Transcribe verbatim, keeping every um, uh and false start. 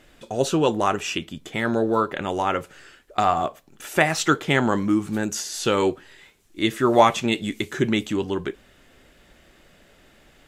Also a lot of shaky camera work and a lot of uh, faster camera movements. So if you're watching it, you, it could make you a little bit...